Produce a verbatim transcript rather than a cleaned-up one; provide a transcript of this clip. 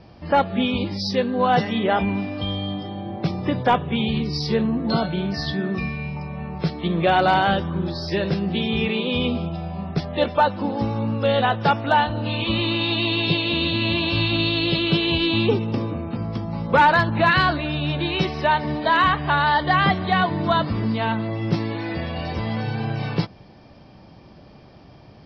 Tapi semua diam, tetapi semua bisu. Tinggal aku sendiri, terpaku menatap langit. Barangkali di sana ada jawabnya.